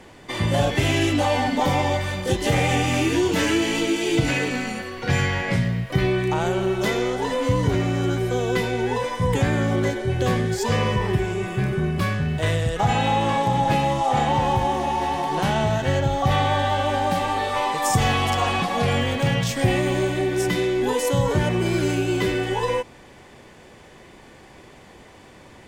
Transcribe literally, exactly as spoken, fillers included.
There'll be no more the day you leave. I love you, beautiful girl, it don't seem real at all, not at all. It seems like we're in a trance, we're so happy.